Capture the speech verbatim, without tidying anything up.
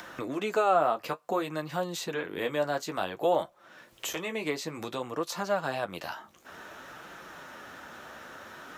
우리가 겪고 있는 현실을 외면하지 말고 주님이 계신 무덤으로 찾아가야 합니다.